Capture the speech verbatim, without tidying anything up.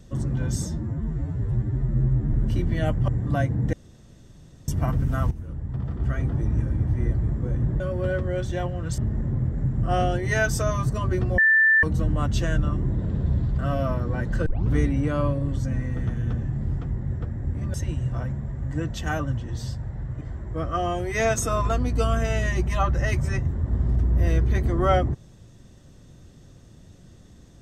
And just keeping y'all like that's popping out with a prank video, you feel me? But you know, whatever else y'all want to see. Uh, yeah, so it's gonna be more on my channel, uh, like cooking videos and you know, see like good challenges. But um, yeah, so let me go ahead and get off the exit and pick her up.